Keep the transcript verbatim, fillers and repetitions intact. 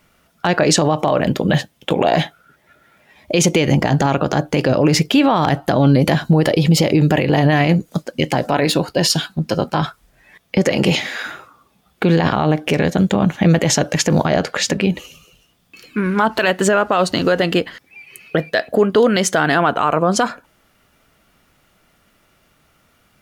aika iso vapauden tunne tulee. Ei se tietenkään tarkoita, etteikö olisi kivaa, että on niitä muita ihmisiä ympärillä ja näin, tai parisuhteessa, mutta tota, jotenkin kyllä allekirjoitan tuon. En mä tiedä, saatteko te mun ajatuksesta kiinni. Mä ajattelen, että se vapaus niin kuin jotenkin, että kun tunnistaa ne omat arvonsa,